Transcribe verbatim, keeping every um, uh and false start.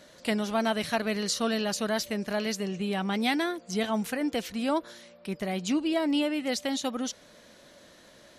que nos van a dejar ver el sol en las horas centrales del día. Mañana llega un frente frío que trae lluvia, nieve y descenso brusco.